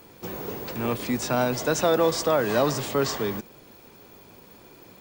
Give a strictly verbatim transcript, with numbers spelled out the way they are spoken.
You know, a few times. That's how it all started. That was the first wave.